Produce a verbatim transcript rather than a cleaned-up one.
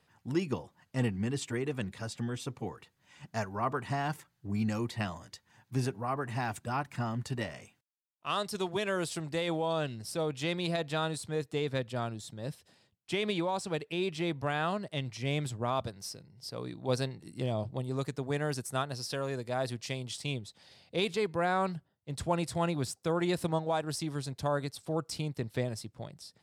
legal and administrative and customer support. At Robert Half, we know talent. Visit robert half dot com today. On to the winners from day one. So Jamie had Jonnu Smith, Dave had Jonnu Smith. Jamie, you also had A J Brown and James Robinson. So it wasn't, you know, when you look at the winners, it's not necessarily the guys who changed teams. A J Brown in twenty twenty was thirtieth among wide receivers in targets, fourteenth in fantasy points.